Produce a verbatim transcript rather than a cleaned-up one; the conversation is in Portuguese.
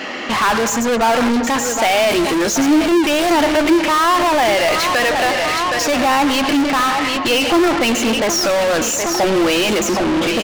errado, vocês levaram muito a sério, entendeu? Vocês não entenderam, era pra brincar, galera. Tipo, era pra chegar ali e brincar. E aí, quando eu penso em pessoas como ele, assim, como ele,